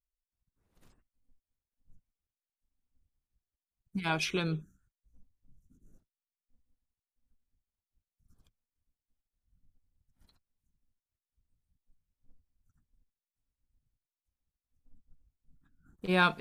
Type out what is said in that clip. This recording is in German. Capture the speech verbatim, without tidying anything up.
Ja, schlimm. Ja,